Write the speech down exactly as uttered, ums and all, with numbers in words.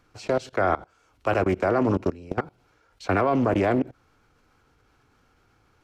que per evitar la monotonia s'anaven variant